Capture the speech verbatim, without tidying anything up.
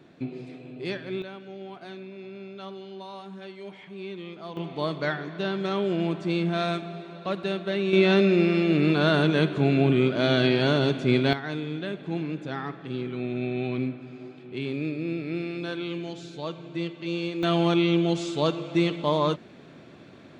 اعلموا أن الله يحيي الأرض بعد موتها قد بينا لكم الآيات لعلكم تعقلون إن المصدقين والمصدقات